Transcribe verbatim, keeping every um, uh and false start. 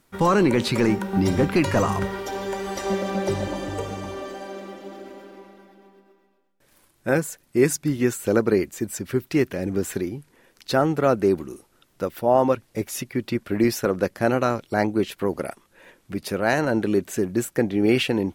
வார நிகழ்ச்சிகளை நீங்கள் கேட்கலாம். As S B S celebrates its fiftieth anniversary, Chandra Devudu, the former executive producer of the Kannada language program, which ran until its discontinuation in